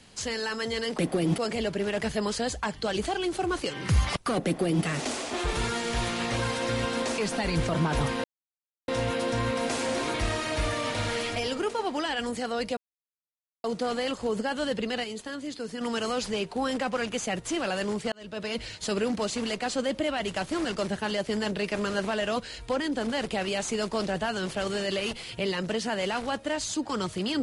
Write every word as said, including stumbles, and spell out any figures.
En la mañana en Te Cuento, que lo primero que hacemos es actualizar la información. Cope Cuenta. Estar informado. El Grupo Popular ha anunciado hoy que auto del juzgado de primera instancia, instrucción número dos de Cuenca, por el que se archiva la denuncia del P P sobre un posible caso de prevaricación del concejal de Hacienda Enrique Hernández Valero por entender que había sido contratado en fraude de ley en la empresa del agua tras su conocimiento